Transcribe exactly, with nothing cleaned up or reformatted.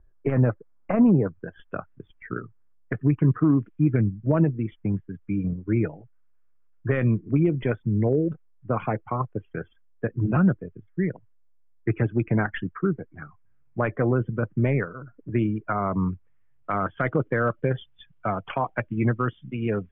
And if any of this stuff is true, if we can prove even one of these things as being real, then we have just nulled the hypothesis that none of it is real, because we can actually prove it now. Like Elizabeth Mayer, the um, uh, psychotherapist uh, taught at the University of